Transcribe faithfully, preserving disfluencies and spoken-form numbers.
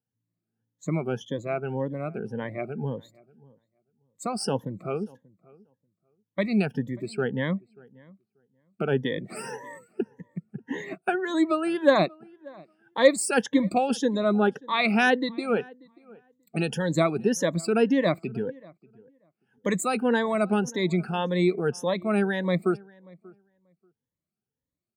Some of us just have it more than others, and I have it most. It's all self-imposed. I didn't have to do this right now, but I did. I really believe that. I have such compulsion that I'm like, I had to do it. And it turns out with this episode, I did have to do it. But it's like when I went up on stage in comedy, or it's like when I ran my first...